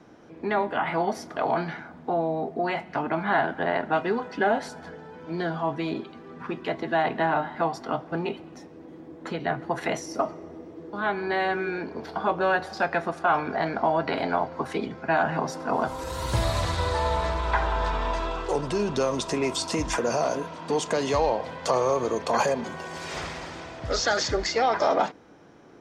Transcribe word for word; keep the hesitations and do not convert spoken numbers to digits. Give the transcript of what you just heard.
några hårstrån och, och ett av de här var rotlöst. Nu har vi skickat iväg det här hårstrået på nytt till en professor. Och han eh, har börjat försöka få fram en A D N A-profil på det här hårstrået. Om du döms till livstid för det här, då ska jag ta över och ta hem. Och sen slogs jag av att